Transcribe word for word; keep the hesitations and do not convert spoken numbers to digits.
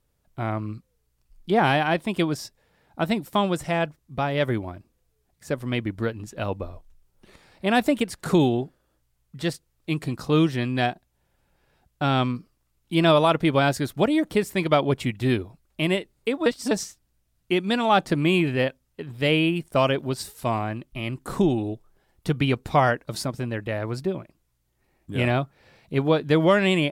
Um, yeah, I, I think it was, I think fun was had by everyone, except for maybe Britain's elbow. And I think it's cool, just in conclusion, that, um, you know, a lot of people ask us, what do your kids think about what you do? And it, it was just, it meant a lot to me that they thought it was fun and cool to be a part of something their dad was doing. Yeah. You know, it was, there weren't any